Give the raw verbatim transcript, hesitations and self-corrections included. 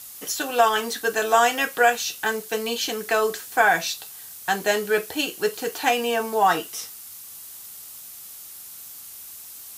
pencil lines with a liner brush and Venetian gold first, and then repeat with titanium white.